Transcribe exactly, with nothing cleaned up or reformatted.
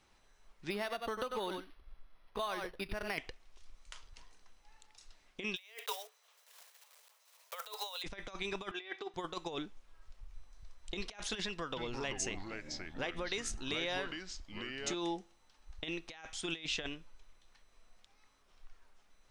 we have a protocol called Ethernet. In layer two protocol, if I'm talking about layer two protocol, encapsulation protocols, protocol, let's say, let's say right, what is layer, right, what is layer two encapsulation